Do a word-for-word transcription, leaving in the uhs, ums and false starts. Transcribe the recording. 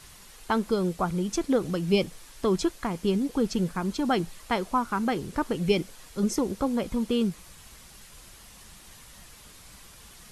tăng cường quản lý chất lượng bệnh viện, tổ chức cải tiến quy trình khám chữa bệnh tại khoa khám bệnh các bệnh viện, ứng dụng công nghệ thông tin,